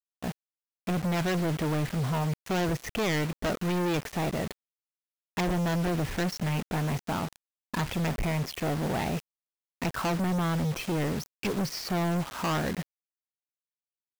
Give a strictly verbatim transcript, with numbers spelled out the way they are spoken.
I had never lived away from home, so I was scared but really excited. I remember the first night by myself, after my parents drove away. I called my mom in tears. It was so hard.